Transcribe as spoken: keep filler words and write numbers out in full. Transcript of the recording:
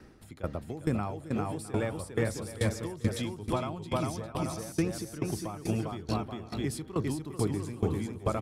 Da Bovenal, Bovenal, você leva peças, peças contigo para onde quiser, sem se preocupar com o peso. Esse produto foi desenvolvido para